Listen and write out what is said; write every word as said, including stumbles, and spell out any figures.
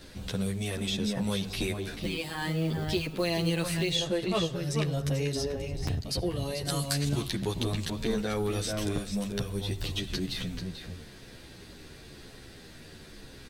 Tanul, hogy milyen is ez a mai kép. Néhány kép olyannyira friss, hogy valóban az illata érződik az olajnak. Guti Botont például azt mondta, hogy egy kicsit úgy